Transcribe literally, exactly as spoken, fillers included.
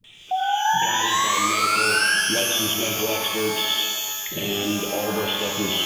Guided by medical, licensed medical experts, and all of our stuff is